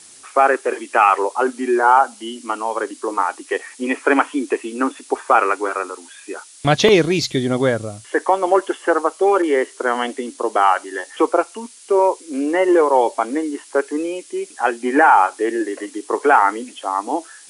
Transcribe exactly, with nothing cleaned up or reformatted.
fare per evitarlo, al di là di manovre diplomatiche? In estrema sintesi, non si può fare la guerra alla Russia. Ma c'è il rischio di una guerra? Secondo molti osservatori è estremamente improbabile, soprattutto nell'Europa, negli Stati Uniti, al di là delle, dei, dei proclami, diciamo,